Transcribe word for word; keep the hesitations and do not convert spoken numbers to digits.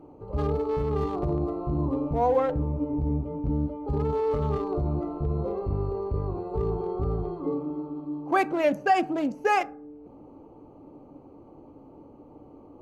Forward. Quickly and safely sit.